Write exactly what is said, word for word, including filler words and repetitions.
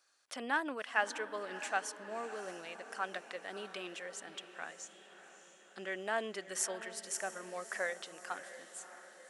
To none would Hasdrubal entrust more willingly the conduct of any dangerous enterprise. Under none did the soldiers discover more courage and confidence.